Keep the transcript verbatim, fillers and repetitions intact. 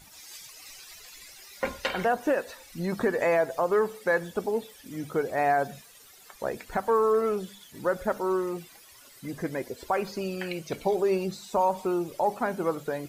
And that's it. You could add other vegetables. You could add, like, peppers, red peppers. You could make it spicy, chipotle, sauces, all kinds of other things.